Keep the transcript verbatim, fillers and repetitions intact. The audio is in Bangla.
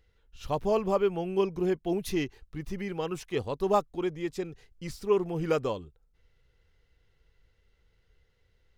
সফলভাবে মঙ্গল গ্রহে পৌঁছে পৃথিবীর মানুষকে হতবাক করে দিয়েছেন ইসরোর মহিলা দল।